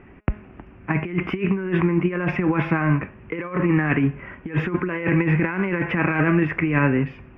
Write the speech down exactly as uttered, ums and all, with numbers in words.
Aquell xic no desmentia la seua sang, era ordinari, i el seu plaer més gran era xarrar amb les criades.